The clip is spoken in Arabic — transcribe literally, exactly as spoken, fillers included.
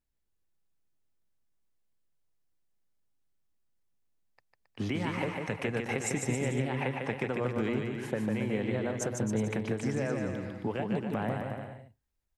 ليها حتة كده، تحس إن هي ليها حتة كده برضو إيه، فنية، ليها لمسة فنية، كانت لذيذة أوي وغنت معاه.